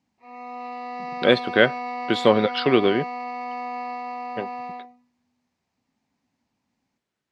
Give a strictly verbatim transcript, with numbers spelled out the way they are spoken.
Echt, okay. Bist du noch in der Schule oder wie?